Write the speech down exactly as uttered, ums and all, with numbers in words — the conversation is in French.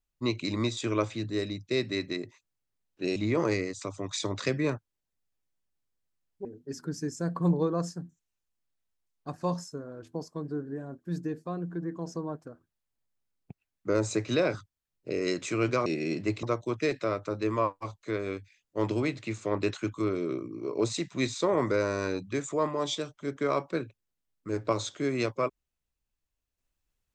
Il mise sur la fidélité des, des, des clients et ça fonctionne très bien. Est-ce que c'est ça comme relation? À force, euh, je pense qu'on devient plus des fans que des consommateurs. Ben, c'est clair. Et tu regardes, et dès que d'à côté, tu as, des marques euh, Android qui font des trucs euh, aussi puissants, ben, deux fois moins cher que, que Apple. Mais parce qu'il n'y a pas